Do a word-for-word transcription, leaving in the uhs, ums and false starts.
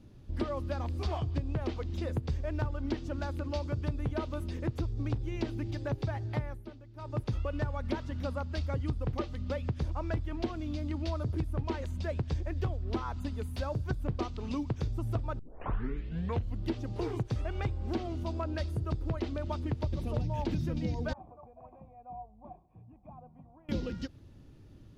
Girls that I fucked and never kissed, and I'll admit you lasted longer than the others. It took me years to get that fat ass under covers, but now I got you cause I think I used the perfect bait. I'm making money and you want a piece of my estate, and don't lie to yourself, it's about the loot. So suck my d- don't forget your boots, and make room for my next appointment. Watch me fuck up so long, you need back. You gotta be real and get